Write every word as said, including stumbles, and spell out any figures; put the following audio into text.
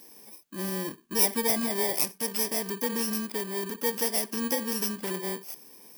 ল্যাটেরাইন হবে, একটার জায়গায় দুটো বিল্ডিং চলবে, দুটোর জায়গায় তিনটে বিল্ডিং চলবে।